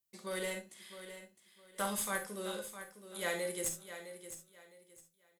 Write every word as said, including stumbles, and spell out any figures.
böyle böyle daha farklı, daha farklı yerleri gezip yerleri gezip